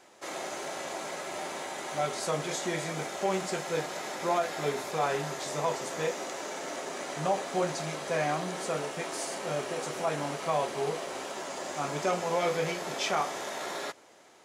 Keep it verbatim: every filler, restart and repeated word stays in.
Notice I'm just using the point of the bright blue flame, which is the hottest bit, not pointing it down so that it picks uh, bits of flame on the cardboard, and we don't want to overheat the chuck.